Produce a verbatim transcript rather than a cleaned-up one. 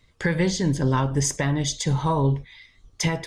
Provisions allowed the Spanish to hold Tetuan